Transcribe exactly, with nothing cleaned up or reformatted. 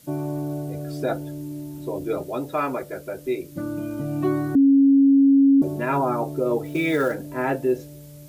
except, so I'll do it one time like that's that D. But now I'll go here and add this